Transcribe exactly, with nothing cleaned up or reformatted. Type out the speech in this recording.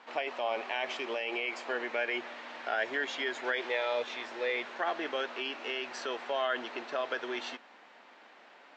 python actually laying eggs for everybody. Uh, here she is right now. She's laid probably about eight eggs so far, and you can tell by the way she